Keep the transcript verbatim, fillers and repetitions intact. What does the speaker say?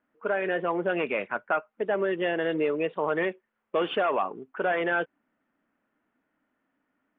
우크라이나 정상에게 각각 회담을 제안하는 내용의 서한을 러시아와 우크라이나